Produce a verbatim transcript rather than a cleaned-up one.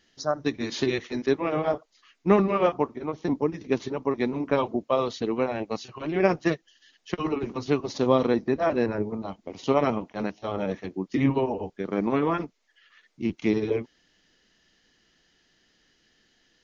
interesante que llegue gente nueva, no nueva porque no esté en política, sino porque nunca ha ocupado ese lugar en el Consejo Deliberante. Yo creo que el Consejo se va a reiterar en algunas personas o que han estado en el Ejecutivo o que renuevan y que